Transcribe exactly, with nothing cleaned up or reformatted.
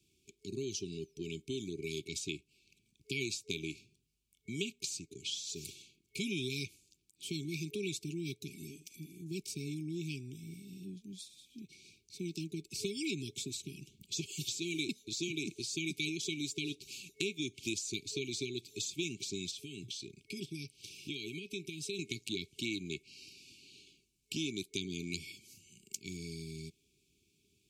ruusunnuppuinen pyllyreikäsi taisteli Meksikossa. Kyllä. Se on vähän tulista ruokaa. Vatsa ei ollut ihan, sanotaanko, että se oli maksissaan. Se, se oli, se oli, se oli, tai jos olisi ollut Egyptissä, se olisi ollut Sphinxin Sphinxin. Kyllä. Joo, ja mä otin tämän sen takia kiinni, kiinni tämän ää,